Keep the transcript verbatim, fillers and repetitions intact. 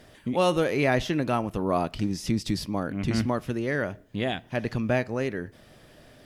Well, the, yeah, I shouldn't have gone with The Rock. He was he was too smart, mm-hmm. too smart for the era. Yeah, had to come back later.